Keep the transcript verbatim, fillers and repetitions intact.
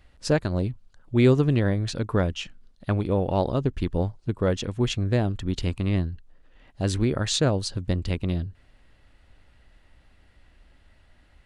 Secondly, we owe the Veneerings a grudge, and we owe all other people the grudge of wishing them to be taken in, as we ourselves have been taken in.